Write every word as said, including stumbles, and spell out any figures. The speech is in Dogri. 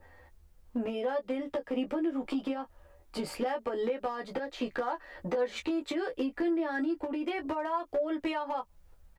मेरा दिल तकरीबन रुकी गया जिसलै बल्लेबाज दा छीका दर्शकें च इक ञ्याणी कुड़ी दे बड़ा कोल पेआ हा।